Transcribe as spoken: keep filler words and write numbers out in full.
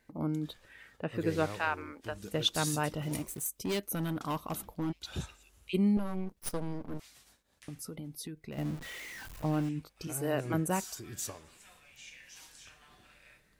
und dafür gesorgt haben, dass der Stamm weiterhin existiert, sondern auch aufgrund der Bindung zum und zu den Zyklen. Und diese, man sagt,